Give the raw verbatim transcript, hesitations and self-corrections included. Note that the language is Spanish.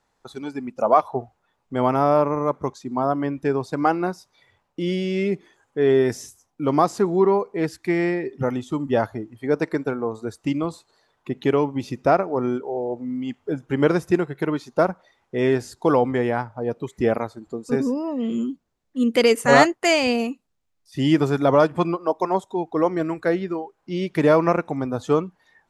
de mi trabajo. Me van a dar aproximadamente dos semanas y eh, lo más seguro es que realice un viaje. Y fíjate que entre los destinos que quiero visitar, o, el, o mi, el primer destino que quiero visitar es Colombia, allá, allá tus tierras. Entonces, uh, interesante. La, sí, entonces la verdad pues, no, no conozco Colombia, nunca he ido y quería una recomendación